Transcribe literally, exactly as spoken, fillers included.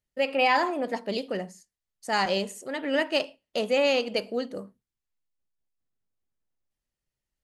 recreadas en otras películas. O sea, es una película que es de, de culto.